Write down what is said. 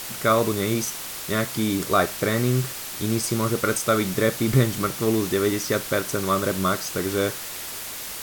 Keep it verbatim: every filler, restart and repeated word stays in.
alebo neísť nejaký light training, iný si môže predstaviť drepy, bench, mŕtvolu z deväťdesiat percent one rep max, takže